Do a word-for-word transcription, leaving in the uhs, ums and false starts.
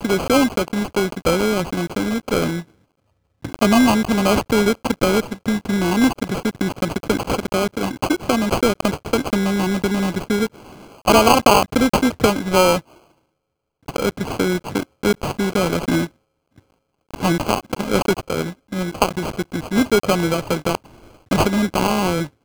motivation til at kunne spole tilbage og sådan nogle ting. Og nogle gange kan man også spole lidt tilbage til de, de nærmeste beslutningskonsekvenser, så det gør også lang tid, før man ser konsekvenserne nogle gange af det, man har besluttet. Og der var det bare på det tidspunkt, hvor besøget til et slutter eller sådan noget, og en fart, jeg synes stadig, en fart beslutning, så nu blev kommet i hvert fald der. Og så nu bare